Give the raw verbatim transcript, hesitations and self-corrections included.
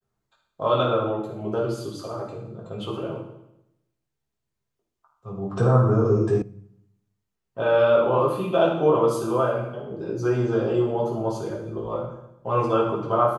اه لا لا، هو كان مدرس بصراحة، كان كان شاطر قوي. طب وبتلعب رياضة ايه تاني؟ آه وفي بقى الكورة، بس اللي هو يعني فاهم، زي زي أي مواطن مصري يعني، اللي هو وأنا صغير كنت بلعب